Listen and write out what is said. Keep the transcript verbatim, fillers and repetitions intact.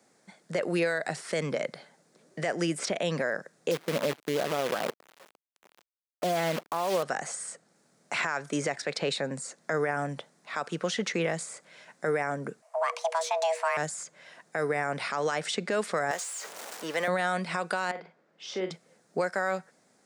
that we are offended that leads to anger, it's an issue of our right. And all of us have these expectations around how people should treat us, around what people should do for us, around how life should go for us, even around how God should work our